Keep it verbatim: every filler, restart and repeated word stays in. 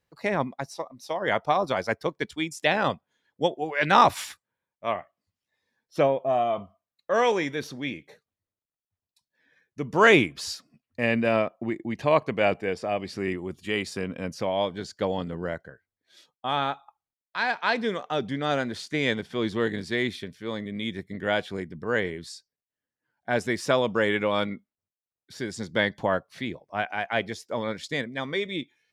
Okay, I'm I, I'm sorry. I apologize. I took the tweets down. Well, well enough. All right. So um, early this week, the Braves, and uh, we, we talked about this, obviously, with Jason, and so I'll just go on the record. Uh, I, I do, not, I do not understand the Phillies organization feeling the need to congratulate the Braves as they celebrated on Citizens Bank Park Field. I, I, I just don't understand it. Now, maybe